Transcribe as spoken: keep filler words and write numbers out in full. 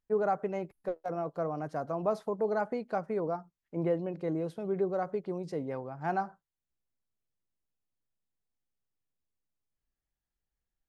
Videography नहीं करना करवाना चाहता हूँ, बस फोटोग्राफी काफी होगा एंगेजमेंट के लिए, उसमें वीडियोग्राफी क्यों ही चाहिए होगा, है ना।